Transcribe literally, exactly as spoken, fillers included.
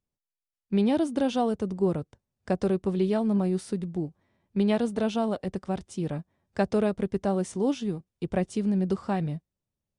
Меня раздражал этот город, который повлиял на мою судьбу. Меня раздражала эта квартира, которая пропиталась ложью и противными духами.